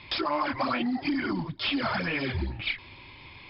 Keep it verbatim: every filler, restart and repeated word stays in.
Try my new challenge!